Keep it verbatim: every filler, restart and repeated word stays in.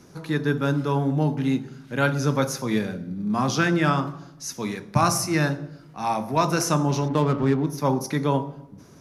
kiedy będą mogli realizować swoje marzenia, swoje pasje, a władze samorządowe województwa łódzkiego